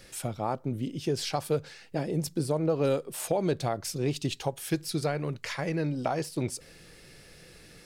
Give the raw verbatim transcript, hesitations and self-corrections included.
verraten, wie ich es schaffe, ja, insbesondere vormittags richtig topfit zu sein und keinen Leistungs